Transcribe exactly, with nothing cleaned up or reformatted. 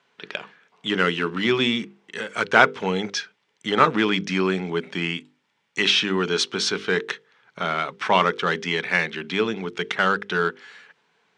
to go. You know, you're really, at that point, you're not really dealing with the issue or the specific uh, product or idea at hand. You're dealing with the character